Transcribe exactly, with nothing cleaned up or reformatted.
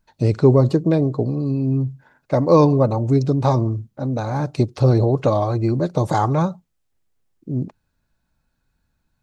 Thì cơ quan chức năng cũng cảm ơn và động viên tinh thần anh đã kịp thời hỗ trợ giữ bắt tội phạm đó. Ừ,